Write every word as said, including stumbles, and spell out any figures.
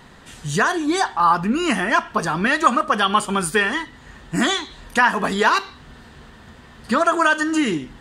यार ये आदमी है या पजामे जो हमें पजामा समझते हैं? हैं क्या हो भाई आप? क्यों रघुराजन जी?